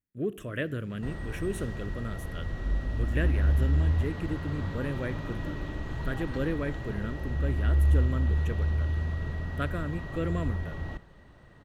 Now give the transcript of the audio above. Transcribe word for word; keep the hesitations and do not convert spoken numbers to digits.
वो थोड्या धर्मांनी अश्योय संकल्पना आसतात, म्हटल्यार ह्या जल्मांत जें कितें तुमी बरें वायट करतात, ताचे बरे वायट परिणाम तुमकां ह्याच जल्मांत भोगचे पडटात. ताका आमी कर्मा म्हणटात.